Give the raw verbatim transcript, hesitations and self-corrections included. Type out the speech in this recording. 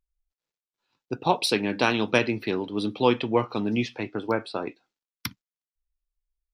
The pop singer Daniel Bedingfield was employed to work on the newspaper's website.